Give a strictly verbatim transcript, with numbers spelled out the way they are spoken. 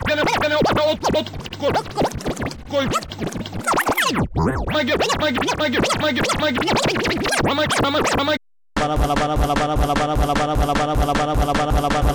Para para para para para para para para para para para para para para para para